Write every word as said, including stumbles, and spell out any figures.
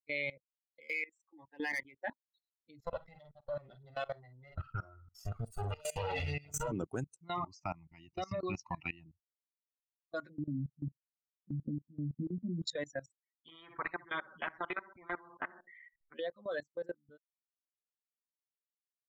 que es como tal la galleta y solo tiene un poco de mermelada en el medio. Ajá, sí, justamente me estoy dando cuenta. No, me gustan galletas no simples con relleno. Me gustan mucho esas. Y por ejemplo, las Oreos sí me gustan, pero ya como después de